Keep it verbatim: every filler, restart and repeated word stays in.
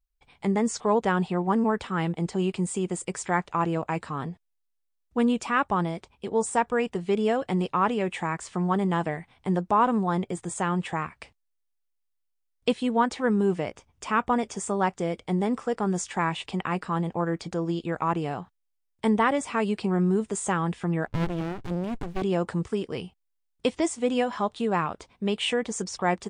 and then scroll down here one more time until you can see this extract audio icon. When you tap on it, it will separate the video and the audio tracks from one another, and the bottom one is the soundtrack. If you want to remove it, tap on it to select it and then click on this trash can icon in order to delete your audio. And that is how you can remove the sound from your audio and mute the video completely. If this video helped you out, make sure to subscribe to the